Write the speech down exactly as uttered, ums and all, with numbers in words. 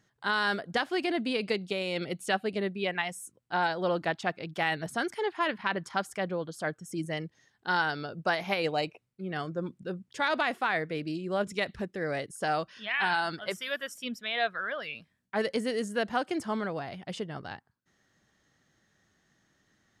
Um, definitely going to be a good game. It's definitely going to be a nice uh, little gut check again. The Suns kind of had had a tough schedule to start the season. Um, but hey, like, you know, the the trial by fire, baby. You love to get put through it. So yeah, um, let's if, see what this team's made of early. Are the, is it is the Pelicans home or away? I should know that.